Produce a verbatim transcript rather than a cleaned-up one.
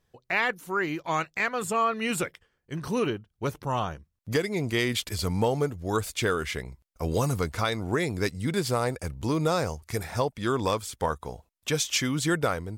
ad-free on Amazon Music, included with Prime. Getting engaged is a moment worth cherishing. A one-of-a-kind ring that you design at Blue Nile can help your love sparkle. Just choose your diamond